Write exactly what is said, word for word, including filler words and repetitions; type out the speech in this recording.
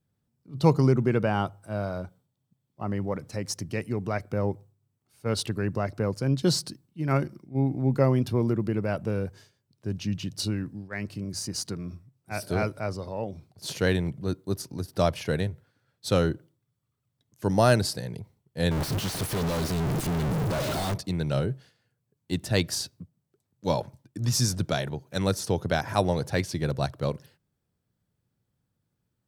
We'll talk a little bit about, uh, I mean, what it takes to get your black belt, first degree black belts, and just, you know, we'll, we'll go into a little bit about the the jiu-jitsu ranking system as, as, as a whole. Straight in, let, let's let's dive straight in. So, from my understanding, and just to fill those in, in the, that aren't in the know, it takes, well, this is debatable, and let's talk about how long it takes to get a black belt.